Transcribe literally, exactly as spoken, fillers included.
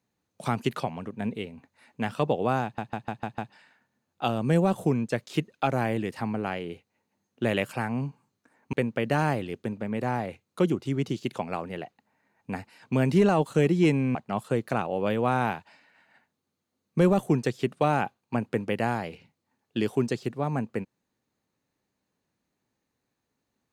ความคิดของมนุษย์นั่นเองนะเขาบอกว่าเอ่อไม่ว่าคุณจะคิดอะไรหรือทำอะไรหลายๆครั้งเป็นไปได้หรือเป็นไปไม่ได้ก็อยู่ที่วิธีคิดของเราเนี่ยแหละนะเหมือนที่เราเคยได้ยินเนาะเคยกล่าวเอาไว้ว่าไม่ว่าคุณจะคิดว่ามันเป็นไปได้หรือคุณจะคิดว่ามันเป็น